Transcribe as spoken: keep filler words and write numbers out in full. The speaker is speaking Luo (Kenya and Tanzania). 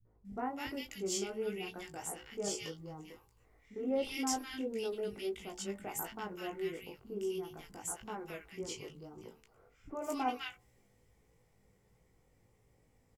Bang'e to chieng' norieny nyaka saa achiel odhiambo. Liet mar piny nomedore chakre saa apar gariyo okinyi nyaka saa apar gachiel odhiambo. Thuolo mar